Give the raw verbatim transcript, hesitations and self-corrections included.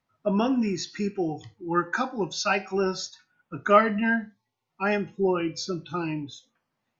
Among these people were a couple of cyclists, a gardener I employed sometimes